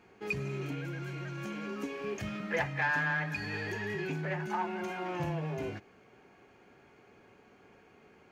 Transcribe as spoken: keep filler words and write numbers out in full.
ព្រះកាយព្រះអង្គ